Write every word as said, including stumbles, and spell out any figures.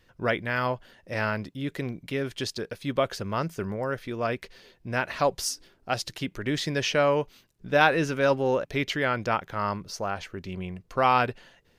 right now, and you can give just a, a few bucks a month or more if you like, and that helps us to keep producing the show. That is available at patreon.com slash redeemingprod.